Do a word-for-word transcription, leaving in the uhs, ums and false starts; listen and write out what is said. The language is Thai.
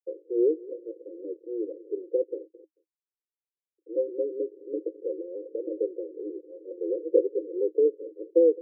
เป็นซื้อแล้วก็ทำในที่แบบคุณก็จะไม่ไม่ไม่ไม่ตัดสินแล้วแล้วมันเป็นแบบนี้นะหรือว่าถ้าเกิดเป็นโลโก้ของแอปเปิล